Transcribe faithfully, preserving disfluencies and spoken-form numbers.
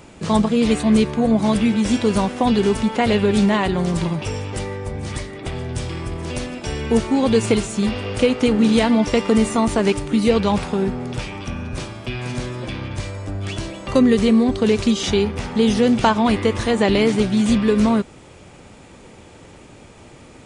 Cambridge et son époux ont rendu visite aux enfants de l'hôpital Evelina à Londres. Au cours de celle-ci, Kate et William ont fait connaissance avec plusieurs d'entre eux. Comme le démontrent les clichés, les jeunes parents étaient très à l'aise et visiblement heureux.